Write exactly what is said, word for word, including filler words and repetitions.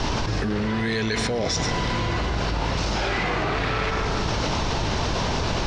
really fast.